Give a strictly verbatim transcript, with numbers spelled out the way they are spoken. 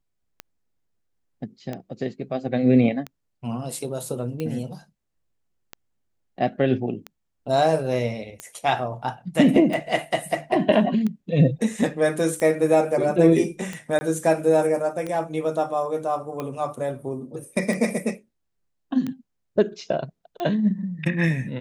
अच्छा अच्छा, इसके पास रंग भी नहीं है ना। हाँ, इसके पास तो रंग भी नहीं है हम्म। ना। अप्रैल फूल। अरे, क्या बात है। मैं तो इसका इंतजार कर रहा था तो कि मैं तो इसका इंतजार कर रहा था कि आप नहीं बता पाओगे तो आपको बोलूंगा अप्रैल फूल। अच्छा। हम्म,